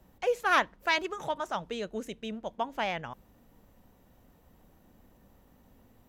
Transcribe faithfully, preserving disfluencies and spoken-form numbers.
ไอสัตว์แฟนที่เพิ่งคบมาสองปีกับกูสิบปีมึงปกป้องแฟนเนาะ